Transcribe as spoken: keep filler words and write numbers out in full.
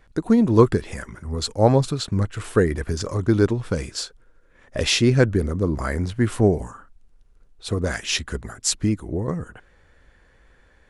The Queen looked at him and was almost as much afraid of his ugly little face as she had been of the lion's before, so that she could not speak a word.